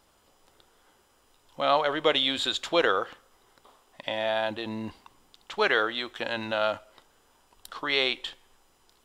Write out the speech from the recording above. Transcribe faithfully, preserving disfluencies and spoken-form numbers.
Well, everybody uses Twitter, and in Twitter you can uh, create